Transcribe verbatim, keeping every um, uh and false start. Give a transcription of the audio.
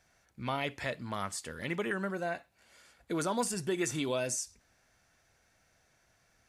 My Pet Monster. Anybody remember that? It was almost as big as he was.